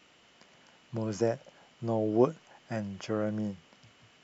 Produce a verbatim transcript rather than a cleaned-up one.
Mozell Norwood and Jeremiah